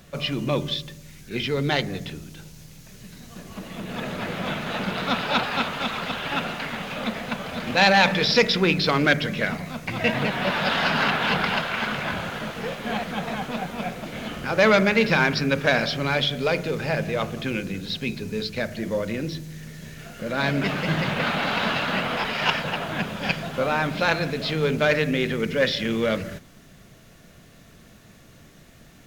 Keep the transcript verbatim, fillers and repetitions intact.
What you most is your magnitude. And that after six weeks on Metrocal. Now, there were many times in the past when I should like to have had the opportunity to speak to this captive audience, but I'm... but I'm flattered that you invited me to address you um,